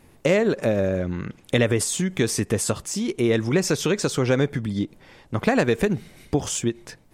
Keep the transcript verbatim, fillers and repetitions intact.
elle, euh, elle avait su que c'était sorti et elle voulait s'assurer que ça soit jamais publié. Donc là, elle avait fait une poursuite